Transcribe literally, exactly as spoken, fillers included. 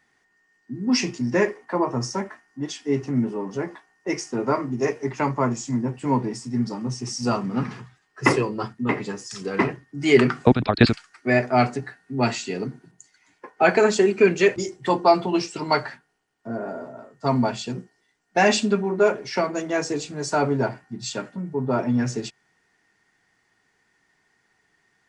Bu şekilde kabataslak bir eğitimimiz olacak. Ekstradan bir de ekran paylaşımıyla tüm odayı istediğimiz anda sessiz almanın kısa yoluna bakacağız sizlerle. Diyelim ve artık başlayalım. Arkadaşlar ilk önce bir toplantı oluşturmak e, tam başlayalım. Ben şimdi burada şu anda Engels Erişim hesabıyla giriş yaptım. Burada Engels Erişim